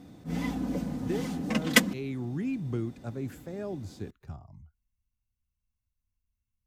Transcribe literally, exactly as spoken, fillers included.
This was a reboot of a failed sitcom.